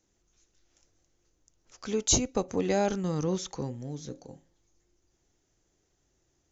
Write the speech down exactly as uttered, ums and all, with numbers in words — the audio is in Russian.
включи популярную русскую музыку